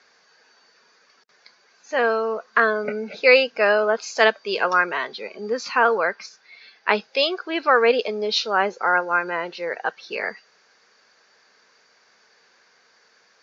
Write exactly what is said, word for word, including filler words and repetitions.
So um, here you go. Let's set up the alarm manager. And this is how it works. I think we've already initialized our alarm manager up here.